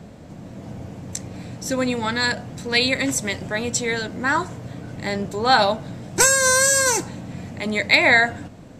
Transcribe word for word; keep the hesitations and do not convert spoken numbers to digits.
So when you want to play your instrument, bring it to your mouth and blow, and your air